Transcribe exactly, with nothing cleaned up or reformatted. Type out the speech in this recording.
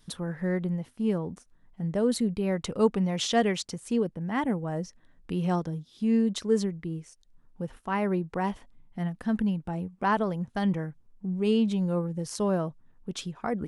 were heard in the fields, and those who dared to open their shutters to see what the matter was beheld a huge lizard beast, with fiery breath and accompanied by rattling thunder, raging over the soil, which he hardly